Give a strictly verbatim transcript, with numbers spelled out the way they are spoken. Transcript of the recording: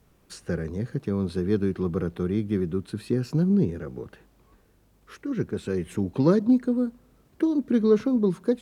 в стороне, хотя он заведует лабораторией, где ведутся все основные работы. Что же касается Укладникова, то он приглашен был в качестве